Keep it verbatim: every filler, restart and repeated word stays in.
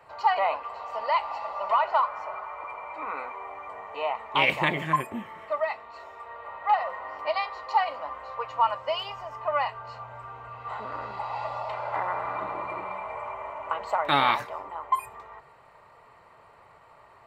Thanks. Select the right answer. Hmm. Yeah. Yeah, I got it. Correct. Rose, in entertainment, which one of these is correct? Um, I'm sorry, uh. I don't know.